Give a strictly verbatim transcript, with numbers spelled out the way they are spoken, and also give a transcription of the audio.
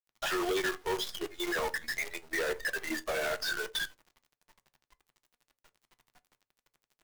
later posted an email containing the identities by accident.